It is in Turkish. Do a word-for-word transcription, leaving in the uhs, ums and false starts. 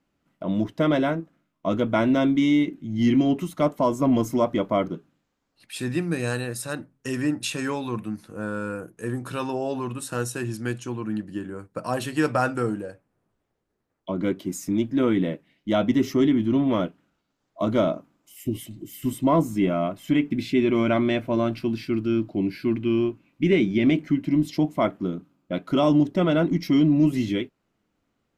Ya muhtemelen aga benden bir yirmi otuz kat fazla muscle up yapardı. Bir şey diyeyim mi? Yani sen evin şeyi olurdun. Ee, evin kralı o olurdu. Sense hizmetçi olurdun gibi geliyor. Be- Aynı şekilde ben de öyle. Aga kesinlikle öyle. Ya bir de şöyle bir durum var. Aga sus, susmazdı ya. Sürekli bir şeyleri öğrenmeye falan çalışırdı, konuşurdu. Bir de yemek kültürümüz çok farklı. Ya kral muhtemelen üç öğün muz yiyecek.